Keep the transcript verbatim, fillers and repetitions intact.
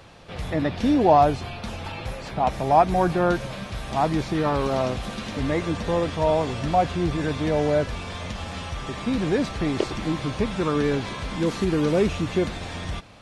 And the key was stopped a lot more dirt. Obviously, our uh, the maintenance protocol was much easier to deal with. The key to this piece in particular is you'll see the relationship